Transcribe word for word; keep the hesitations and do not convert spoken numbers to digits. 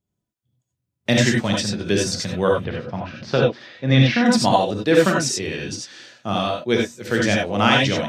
entry points into the business can work in different functions. So in the insurance model, the difference is, uh, with, for example, when I joined